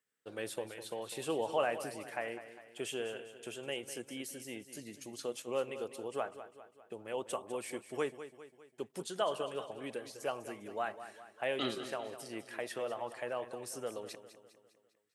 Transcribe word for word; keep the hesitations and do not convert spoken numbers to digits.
没错没错，其实我后来自己开，就是就是那一次第一次自己自己租车，除了那个左转就没有转过去，不会就不知道说那个红绿灯是这样子以外，还有就是像我自己开车，然后开到公司的楼下。